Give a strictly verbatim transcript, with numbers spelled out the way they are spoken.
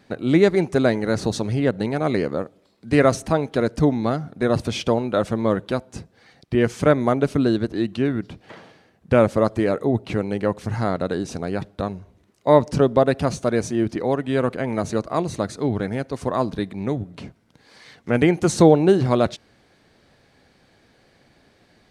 Lev inte längre så som hedningarna lever. Deras tankar är tomma, deras förstånd är förmörkat. De är främmande för livet i Gud, därför att de är okunniga och förhärdade i sina hjärtan. Avtrubbade kastar de sig ut i orgier och ägnar sig åt all slags orenhet och får aldrig nog. Men det är inte så ni har lärt